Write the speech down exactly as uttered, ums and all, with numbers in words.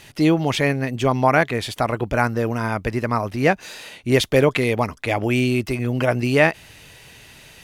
Diu mossèn Joan Mora que s'està recuperant d'una petita malaltia i espero que, bueno, que avui tingui un gran dia.